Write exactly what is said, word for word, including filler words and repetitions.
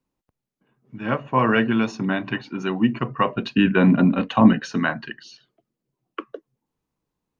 Therefore, regular semantics is a weaker property than an atomic semantics.